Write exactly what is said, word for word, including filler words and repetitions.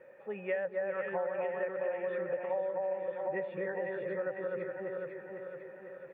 Yes, we are calling a declaration. The call this year is